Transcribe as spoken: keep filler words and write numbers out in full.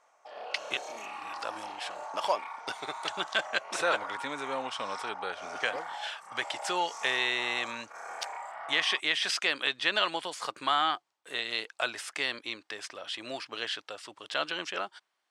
הייתה ביום ראשון. נכון. בסדר, מקליטים את זה ביום ראשון, לא צריך להתבייש בזה. בקיצור, יש הסכם, ג'נרל מוטורס חתמה על הסכם עם טסלה, שימוש ברשת הסופר צ'ארג'רים שלה,